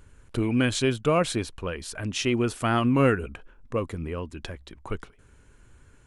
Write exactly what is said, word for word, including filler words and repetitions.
"To Missus Darcy's place, and she was found murdered," broke in the old detective quickly.